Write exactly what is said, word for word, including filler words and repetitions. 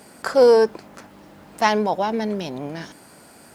คือแฟนบอกว่ามันเหม็นนะ